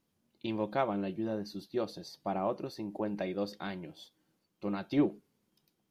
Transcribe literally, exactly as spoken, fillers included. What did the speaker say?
Invocaban la ayuda de sus dioses para otros cincuenta y dos años: Tonatiuh.